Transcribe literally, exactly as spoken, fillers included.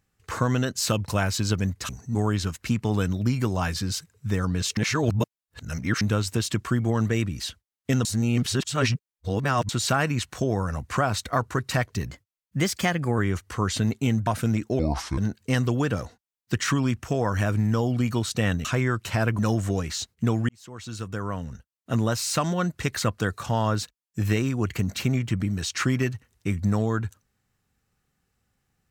permanent subclasses of categories of people and legalizes their misnatural. Does this to preborn babies. In the about society's poor and oppressed are protected. This category of person in often the orphan and the widow. The truly poor have no legal standing, higher category, no voice, no resources of their own. Unless someone picks up their cause, they would continue to be mistreated, ignored,